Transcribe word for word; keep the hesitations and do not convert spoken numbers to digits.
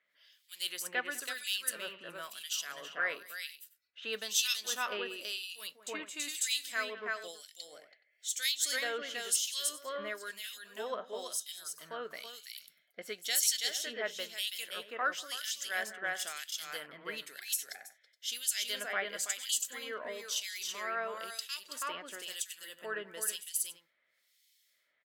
when they discovered, when they discovered the remains of a female in a shallow grave. She had been she shot, with, with a point two two three caliber bullet. bullet. Strangely, Strangely, though, she was clothed, and there were no bullet holes in her clothing. It suggested that she had been naked or partially undressed when shot and then redressed. She was identified as twenty-three-year-old Sherry Morrow, a topless dancer that had been reported missing